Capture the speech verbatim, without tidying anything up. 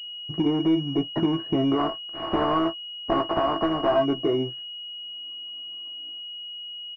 including the two singles "Four" and "Counting Down the Days".